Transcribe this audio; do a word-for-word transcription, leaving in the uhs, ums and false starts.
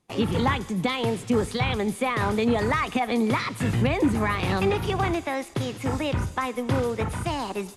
If you like to dance to a slamming sound and you like having lots of friends around, and if you're one of those kids who lives by the rule that sad is